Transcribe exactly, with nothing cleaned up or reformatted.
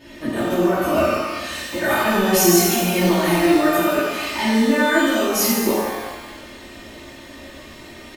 Know the workload. There are nurses who can handle heavy workload, and there are those who